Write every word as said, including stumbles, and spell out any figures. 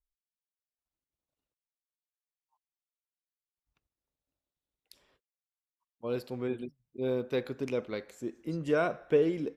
Bon, laisse tomber. laisse- euh, t'es à côté de la plaque. C'est India Pale